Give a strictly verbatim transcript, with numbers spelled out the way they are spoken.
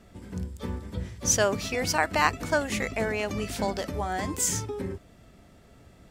So here's our back closure area. We fold it once,